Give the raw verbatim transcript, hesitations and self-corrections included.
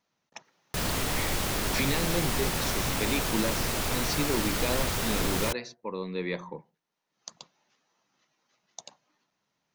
Finalmente, sus películas han sido ubicadas en los lugares por donde viajó.